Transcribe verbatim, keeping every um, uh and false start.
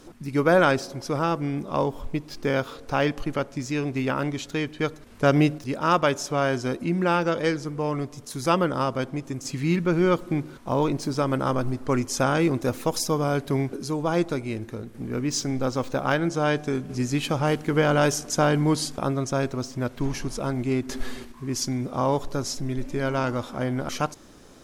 die Gewährleistung zu haben, auch mit der Teilprivatisierung, die ja angestrebt wird, damit die Arbeitsweise im Lager Elsenborn und die Zusammenarbeit mit den Zivilbehörden, auch in Zusammenarbeit mit Polizei und der Forstverwaltung, so weitergehen könnten. Wir wissen, dass auf der einen Seite die Sicherheit gewährleistet sein muss, auf der anderen Seite, was den Naturschutz angeht. Wir wissen auch, dass das Militärlager ein Schatz